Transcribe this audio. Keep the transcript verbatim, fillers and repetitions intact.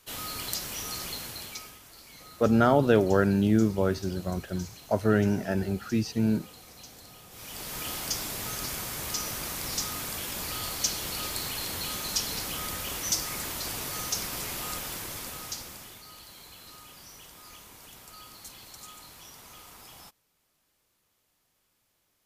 But now there were new voices around him, offering an increasing